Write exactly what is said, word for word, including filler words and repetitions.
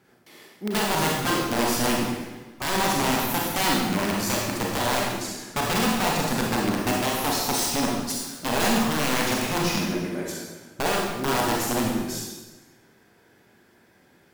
No, I say, I was my fifteen when executive directors. I've been invited to the building with my hostile students, our own higher education regulator, or rather its leaders.